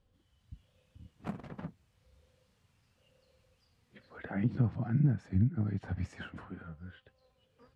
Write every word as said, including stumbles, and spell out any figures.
Ich wollte eigentlich noch woanders hin, aber jetzt habe ich sie schon früher erwischt.